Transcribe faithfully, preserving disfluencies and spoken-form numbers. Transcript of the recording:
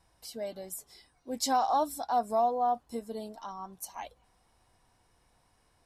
actuators, which are of a roller pivoting arm type.